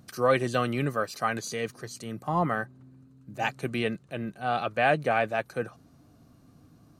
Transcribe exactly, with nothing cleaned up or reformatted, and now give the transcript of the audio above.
destroyed his own universe trying to save Christine Palmer. That could be an, an uh, a bad guy that could